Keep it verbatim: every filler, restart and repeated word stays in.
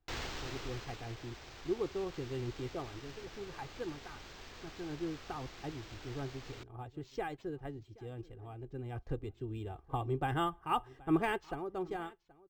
所以就不用太担心。如果最后选择权结算完之后，这个数字还这么大，那真的就是到台指期结算之前的话，就下一次的台指期结算前的话，那真的要特别注意了。好，明白哈？好，那我们看一下掌握动向。